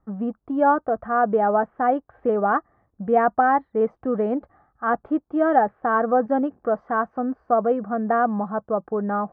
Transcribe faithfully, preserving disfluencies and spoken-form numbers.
वित्तीय तथा व्यावसायिक सेवा, व्यापार, रेस्टुरेन्ट, आतिथ्य र सार्वजनिक प्रशासन सबैभन्दा महत्त्वपूर्ण